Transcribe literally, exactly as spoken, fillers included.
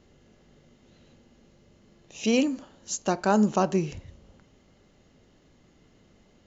фильм стакан воды